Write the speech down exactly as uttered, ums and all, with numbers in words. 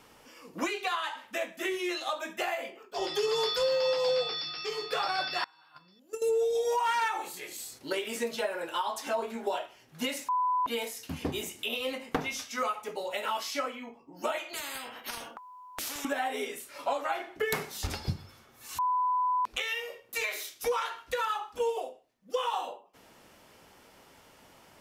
We got the deal of the day! Wowzers! Ladies and gentlemen, I'll tell you what, this disc is indestructible, and I'll show you right now how that is. Alright, bitch? Indestructible! Whoa!